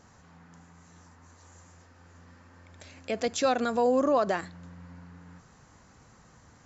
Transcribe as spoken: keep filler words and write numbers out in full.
это черного урода